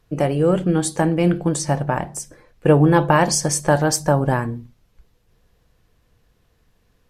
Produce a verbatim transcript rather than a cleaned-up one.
L'interior no estan ben conservats, però una part s'està restaurant.